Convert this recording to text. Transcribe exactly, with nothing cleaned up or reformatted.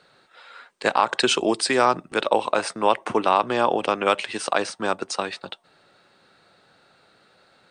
Der Arktische Ozean wird auch als Nordpolarmeer oder Nördliches Eismeer bezeichnet.